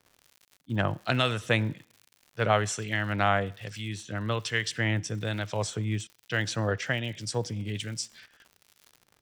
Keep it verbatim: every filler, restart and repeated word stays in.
you know, another thing that obviously Aram and I have used in our military experience, and then I've also used during some of our training and consulting engagements,